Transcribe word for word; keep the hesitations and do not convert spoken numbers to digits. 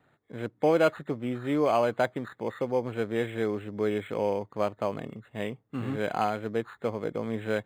že povedať si tú víziu, ale takým spôsobom, že vieš, že už budeš o kvartál meniť, hej? Mm-hmm. Že, a že byť z toho vedomý, že